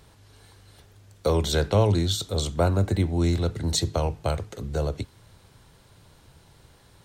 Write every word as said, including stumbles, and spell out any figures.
Els etolis es van atribuir la principal part de la victòria.